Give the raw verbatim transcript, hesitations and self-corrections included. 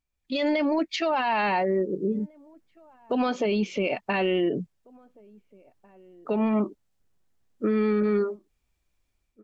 tiende mucho al, ¿cómo se dice? Al, como, mm,